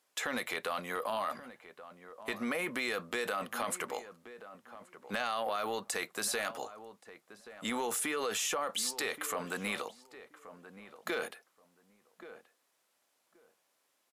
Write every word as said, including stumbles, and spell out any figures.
tourniquet on your arm. It may be a bit uncomfortable. Now I will take the sample. You will feel a sharp stick from the needle. Good.